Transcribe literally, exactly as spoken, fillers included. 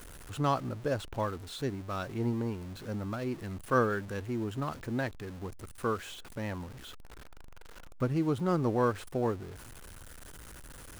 was not in the best part of the city by any means, and the mate inferred that he was not connected with the first families. But he was none the worse for this.